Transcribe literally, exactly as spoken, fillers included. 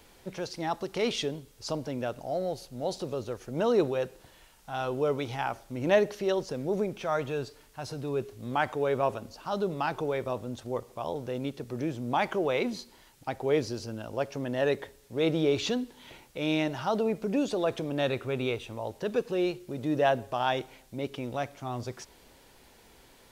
Interesting application, something that almost most of us are familiar with, uh, where we have magnetic fields and moving charges, has to do with microwave ovens. How do microwave ovens work? Well, they need to produce microwaves. Microwaves is an electromagnetic radiation. And how do we produce electromagnetic radiation? Well, typically we do that by making electrons.